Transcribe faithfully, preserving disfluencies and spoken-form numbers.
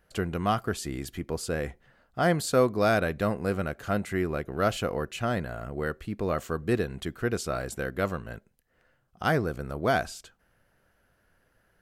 Western democracies, people say, "I am so glad I don't live in a country like Russia or China where people are forbidden to criticize their government. I live in the West,